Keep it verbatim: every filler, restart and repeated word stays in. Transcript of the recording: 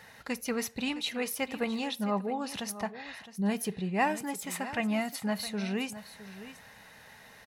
и восприимчивость этого нежного возраста, но эти привязанности сохраняются на всю жизнь.